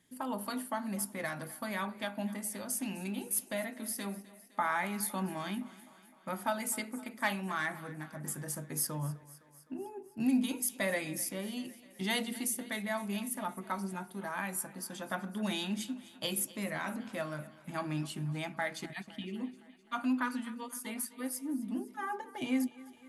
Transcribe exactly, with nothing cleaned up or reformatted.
falou, foi de forma inesperada, foi algo que aconteceu assim. Ninguém espera que o seu pai, sua mãe, vai falecer porque caiu uma árvore na cabeça dessa pessoa. Hum, Ninguém espera isso. E aí já é difícil você perder alguém, sei lá, por causas naturais, essa pessoa já estava doente, é esperado que ela realmente venha a partir daquilo. Só que no caso de vocês foi assim, do nada mesmo.